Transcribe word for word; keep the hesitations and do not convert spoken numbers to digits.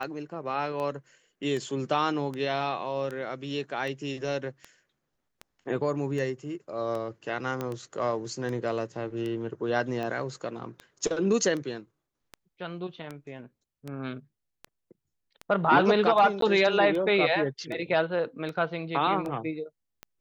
भाग मिल्खा भाग, और ये सुल्तान हो गया, और अभी एक आई थी इधर, एक और मूवी आई थी, आ, क्या नाम है उसका, उसने निकाला था, अभी मेरे को याद नहीं आ रहा है उसका नाम। चंदू चैंपियन। चंदू चैंपियन। हम्म। पर भाग मतलब मिल्खा काफी भाग तो रियल इंटरेस्टिंग लाइफ मूवी है और पे ही है काफी अच्छी है। मेरे ख्याल से, मिल्खा सिंह जी की हाँ हाँ, मूवी जो